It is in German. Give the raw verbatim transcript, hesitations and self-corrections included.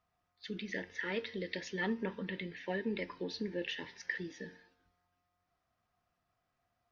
Zu dieser Zeit litt das Land noch unter den Folgen der großen Wirtschaftskrise.